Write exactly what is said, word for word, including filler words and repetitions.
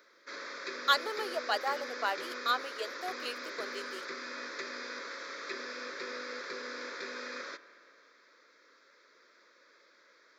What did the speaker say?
అన్నమయ్య పదాలను పాడి ఆమె ఎంతో కీర్తి పొందింది.